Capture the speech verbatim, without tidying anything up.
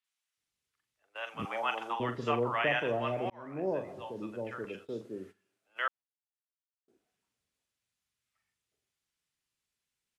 And then when we went to the Lord's Supper, I added one more. I said he's also the church's